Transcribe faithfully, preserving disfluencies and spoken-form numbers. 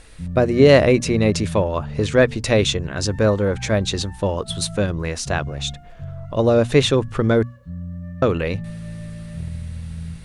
By the year eighteen eighty-four, his reputation as a builder of trenches and forts was firmly established, although official promotion slowly